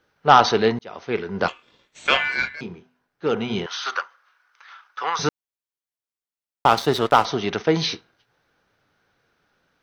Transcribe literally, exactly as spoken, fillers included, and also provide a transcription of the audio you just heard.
纳税人、缴费人的秘密、个人隐私等。同时，大税收大数据的分析。